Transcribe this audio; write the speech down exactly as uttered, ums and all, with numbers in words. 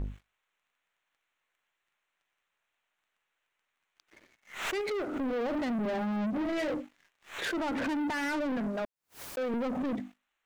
但是我感觉就是说到穿搭或什么的，有一个会